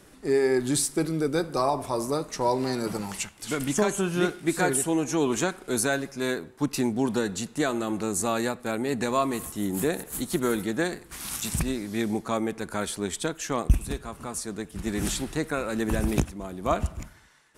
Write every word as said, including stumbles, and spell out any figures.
e, risklerinde de daha fazla çoğalmaya neden olacaktır. Birkaç, bir, birkaç sonucu olacak. Özellikle Putin burada ciddi anlamda zayiat vermeye devam ettiğinde iki bölgede ciddi bir mukavemetle karşılaşacak. Şu an Kuzey Kafkasya'daki direnişin tekrar alevlenme ihtimali var.